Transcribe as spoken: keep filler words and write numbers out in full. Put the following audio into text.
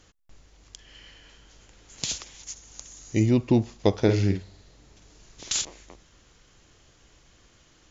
ютуб покажи